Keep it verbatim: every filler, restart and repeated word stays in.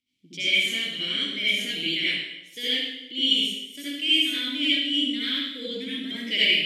जैसा बाप वैसा बेटा। सर प्लीज सबके सामने अपनी नाक खोदना बंद करें।